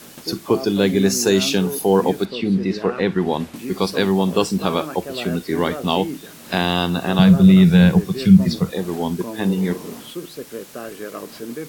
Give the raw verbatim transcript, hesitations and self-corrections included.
to put the legalization for opportunities for everyone, because everyone doesn't have an opportunity right now, and and I believe uh, opportunities for everyone, depending your